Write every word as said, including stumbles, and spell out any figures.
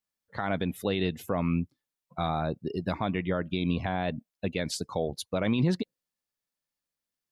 kind of inflated from uh, the hundred-yard game he had against the Colts. But, I mean, his